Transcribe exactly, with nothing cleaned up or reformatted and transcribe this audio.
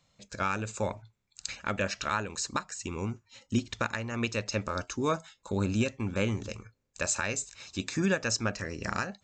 spektrale Form. Aber das Strahlungsmaximum liegt bei einer mit der Temperatur korrelierten Wellenlänge. Das heißt, je kühler das Material,